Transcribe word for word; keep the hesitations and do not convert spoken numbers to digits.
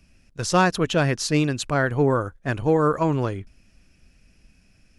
The sights which I had seen inspired horror, and horror only.